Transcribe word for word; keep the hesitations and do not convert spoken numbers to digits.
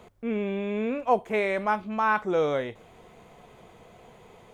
อืมโอเคมากๆเลย